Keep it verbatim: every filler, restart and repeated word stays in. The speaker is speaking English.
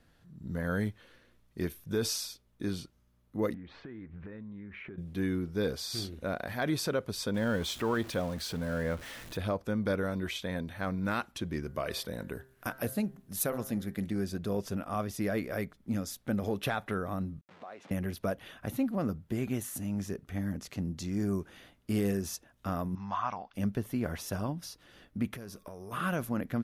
Mary, if this is what you see, then you should do this. Hmm. Uh, how do you set up a scenario, a storytelling scenario, to help them better understand how not to be the bystander? I think several things we can do as adults, and obviously I, I you know, spend a whole chapter on bystanders, but I think one of the biggest things that parents can do is um, model empathy ourselves, because a lot of when it comes